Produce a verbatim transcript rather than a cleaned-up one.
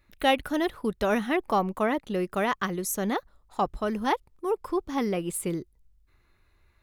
কাৰ্ডখনত সুতৰ হাৰ কম কৰাক লৈ কৰা আলোচনা সফল হোৱাত মোৰ খুব ভাল লাগিছিল।